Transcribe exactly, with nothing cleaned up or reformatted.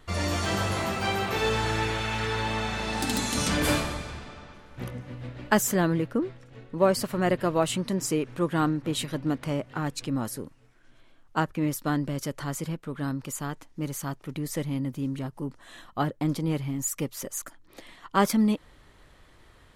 अस्सलाम वालेकुम। Voice of America Washington से प्रोग्राम पेश खिदमत है आज के मौजू। आपके मेज़बान बहजत हाजिर है प्रोग्राम के साथ। मेरे साथ प्रोड्यूसर हैं नदीम याकूब और इंजीनियर हैं स्किप सिस्क। आज हमने